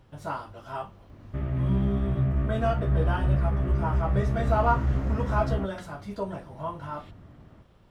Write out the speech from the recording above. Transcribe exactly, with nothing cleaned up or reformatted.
สามนะครับไม่น่าเป็นไปได้นะครับคุณลูกค้าครับไม่ไม่ทราบว่าคุณลูกค้าเจอแมลงสาบที่ตรงไหนของห้องครับ